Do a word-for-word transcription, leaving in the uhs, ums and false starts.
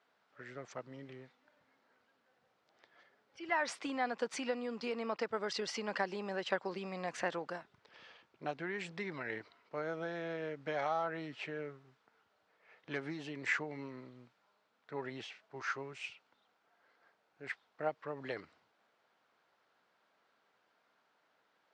për çdo familje. Cila është stina në të cilën ju ndjeni më tepër vështirësi në kalimin dhe qarkullimin e kësaj rruge? Natyrisht dimri, po edhe behari që lëvizin shumë turist, pushus, është pra problem.